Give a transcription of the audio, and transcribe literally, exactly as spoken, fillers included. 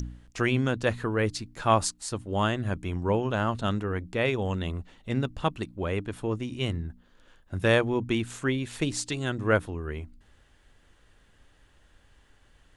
Dreamer-decorated casks of wine had been rolled out under a gay awning in the public way before the inn, and there will be free feasting and revelry.